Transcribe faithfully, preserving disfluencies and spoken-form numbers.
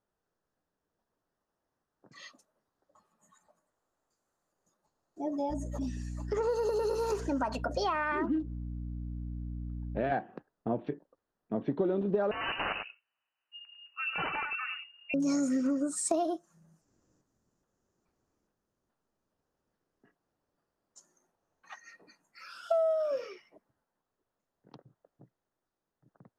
Meu Deus. Não pode copiar. É, não, fi, não fica olhando dela. Não sei.